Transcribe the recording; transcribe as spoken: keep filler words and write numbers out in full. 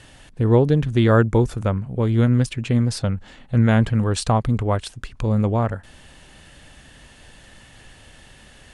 They rolled into the yard, both of them, while you and Mister Jameson and Manton were stopping to watch the people in the water.